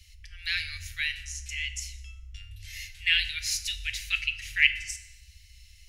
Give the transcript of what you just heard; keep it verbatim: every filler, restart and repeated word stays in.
And now your friend's dead. Now your stupid fucking friend is